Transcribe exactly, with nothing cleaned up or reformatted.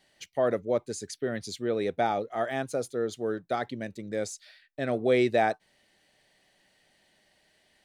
part of what this experience is really about. Our ancestors were documenting this in a way that